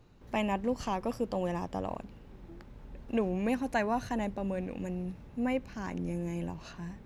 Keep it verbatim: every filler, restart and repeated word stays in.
ไปนัดลูกค้าก็คือตรงเวลาตลอดหนูไม่เข้าใจว่าคะแนนประเมินหนูมันไม่ผ่านยังไงหรอคะ